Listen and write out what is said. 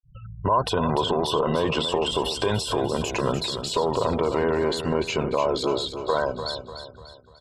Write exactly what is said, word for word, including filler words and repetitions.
Martin was also a major source of stencil instruments sold under various merchandisers' brands.